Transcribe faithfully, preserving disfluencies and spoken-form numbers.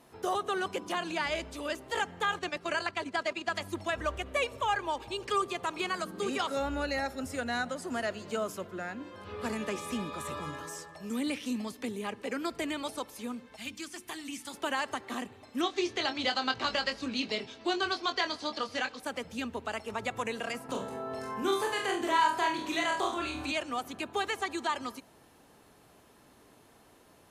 Todo lo que Charlie ha hecho es tratar de mejorar la calidad de vida de su pueblo, que te informo, incluye también a los tuyos. ¿Y cómo le ha funcionado su maravilloso plan? cuarenta y cinco segundos. No elegimos pelear, pero no tenemos opción. Ellos están listos para atacar. ¿No viste la mirada macabra de su líder? Cuando nos mate a nosotros será cosa de tiempo para que vaya por el resto. No se detendrá hasta aniquilar a todo el infierno, así que puedes ayudarnos.